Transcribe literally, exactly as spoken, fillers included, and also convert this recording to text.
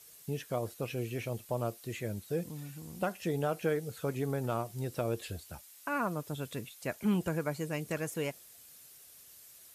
Niżka o sto sześćdziesiąt ponad tysięcy. Mhm. Tak czy inaczej schodzimy na niecałe trzysta. A, no to rzeczywiście, to chyba się zainteresuje.